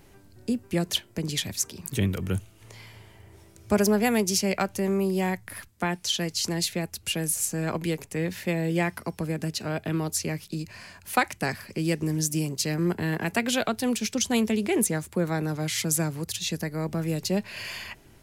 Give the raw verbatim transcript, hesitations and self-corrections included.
i Piotr Pędziszewski. Dzień dobry. Porozmawiamy dzisiaj o tym, jak patrzeć na świat przez obiektyw, jak opowiadać o emocjach i faktach jednym zdjęciem, a także o tym, czy sztuczna inteligencja wpływa na wasz zawód, czy się tego obawiacie.